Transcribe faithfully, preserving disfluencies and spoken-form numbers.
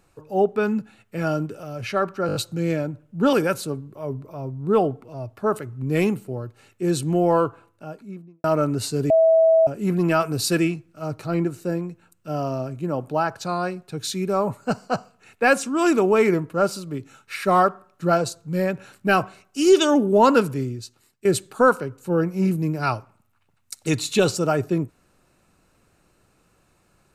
open and uh, sharp-dressed man, really that's a, a, a real uh, perfect name for it, is more uh, evening out on the city, uh, evening out in the city uh, kind of thing. Uh, you know, black tie, tuxedo. That's really the way it impresses me. Sharp-dressed man. Now, either one of these is perfect for an evening out. It's just that I think